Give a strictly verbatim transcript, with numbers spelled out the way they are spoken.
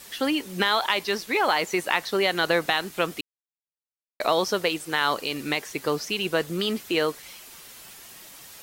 Actually, now I just realized it's actually another band from the also based now in Mexico City, but Meanfield